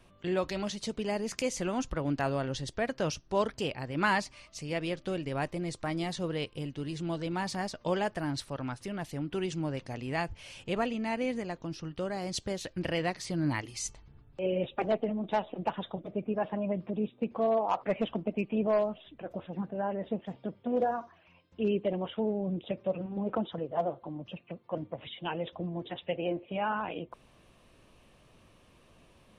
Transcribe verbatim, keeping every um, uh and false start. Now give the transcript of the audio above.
Lo que hemos hecho, Pilar, es que se lo hemos preguntado a los expertos, porque además sigue abierto el debate en España sobre el turismo de masas o la transformación hacia un turismo de calidad. Eva Linares, de la consultora Experts Redaction Analyst. Eh, España tiene muchas ventajas competitivas a nivel turístico, a precios competitivos, recursos naturales, infraestructura, y tenemos un sector muy consolidado, con muchos con profesionales con mucha experiencia y